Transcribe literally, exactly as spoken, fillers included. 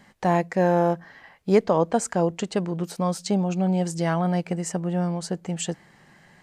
tak je to otázka určite budúcnosti, možno nevzdialenej, kedy sa budeme musieť tým všetkým